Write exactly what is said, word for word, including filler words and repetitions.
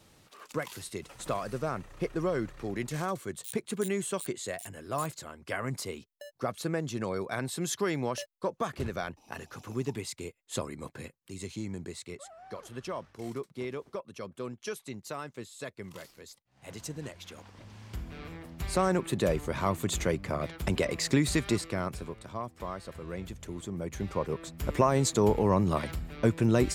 Breakfasted, started the van, hit the road, pulled into Halfords, picked up a new socket set and a lifetime guarantee. Grabbed some engine oil and some screen wash, got back in the van, had a cuppa with a biscuit. Sorry, Muppet, these are human biscuits. Got to the job, pulled up, geared up, got the job done just in time for second breakfast. Headed to the next job. Sign up today for a Halfords trade card and get exclusive discounts of up to half price off a range of tools and motoring products. Apply in store or online. Open late